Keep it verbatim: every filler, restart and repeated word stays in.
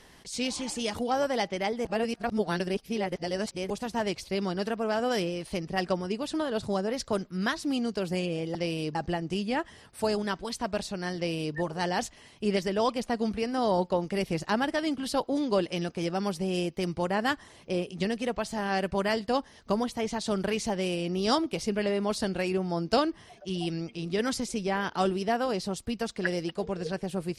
Sí, sí, sí, ha jugado de lateral de palo de puesto hasta de extremo, en otro probado de central. Como digo, es uno de los jugadores con más minutos de, de la plantilla. Fue una apuesta personal de Bordalas y desde luego que está cumpliendo con creces. Ha marcado incluso un gol en lo que llevamos de temporada. Eh, yo no quiero pasar por alto cómo está esa sonrisa de Nyom, que siempre le vemos sonreír un montón. Y, y yo no sé si ya ha olvidado esos pitos que le dedicó, por desgracia, a su afición